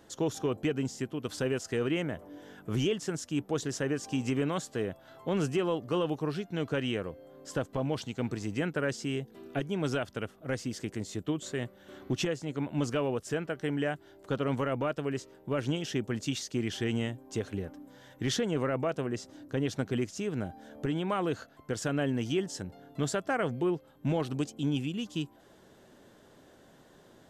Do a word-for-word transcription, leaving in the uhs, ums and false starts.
Псковского пединститута в советское время, в ельцинские и послесоветские девяностые он сделал головокружительную карьеру, став помощником президента России, одним из авторов Российской Конституции, участником мозгового центра Кремля, в котором вырабатывались важнейшие политические решения тех лет. Решения вырабатывались, конечно, коллективно, принимал их персонально Ельцин, но Саттаров был, может быть, и не великий,